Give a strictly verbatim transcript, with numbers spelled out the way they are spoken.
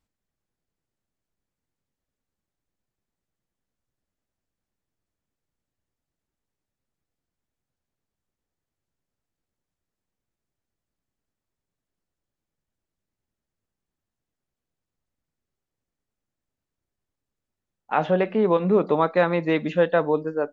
আসলে কি বন্ধু, তোমাকে আমি যে বিষয়টা বলতে চাচ্ছি